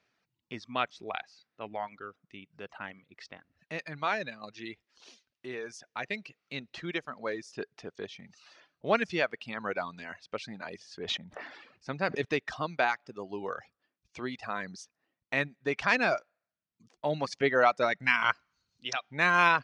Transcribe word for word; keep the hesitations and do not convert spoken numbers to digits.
is much less the longer the, the time extends. And, and my analogy is, I think, in two different ways to, to fishing. One, if you have a camera down there, especially in ice fishing, sometimes if they come back to the lure three times and they kind of almost figure out, they're like, nah, yep. nah,